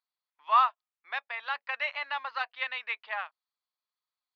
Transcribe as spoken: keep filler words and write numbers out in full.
ਵਾਹ, ਮੈਂ ਪਹਿਲਾਂ ਕਦੇ ਇੰਨਾ ਮਜ਼ਾਕੀਆ ਨਹੀਂ ਦੇਖਿਆ।